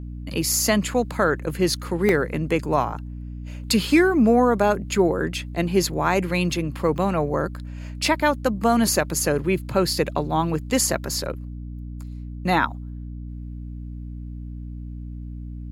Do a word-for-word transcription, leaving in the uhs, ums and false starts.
a central part of his career in big law. To hear more about George and his wide-ranging pro bono work, check out the bonus episode we've posted along with this episode. Now,